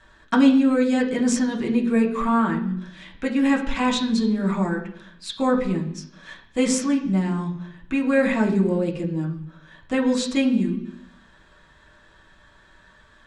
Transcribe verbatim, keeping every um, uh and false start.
I mean, you are yet innocent of any great crime, but you have passions in your heart, scorpions. They sleep now. Beware how you awaken them. They will sting you.